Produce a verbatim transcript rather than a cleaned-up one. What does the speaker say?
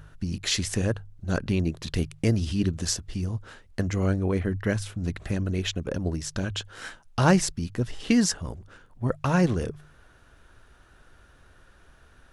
"Speak," she said, not deigning to take any heed of this appeal, and drawing away her dress from the contamination of Emily's touch. "I speak of his home, where I live."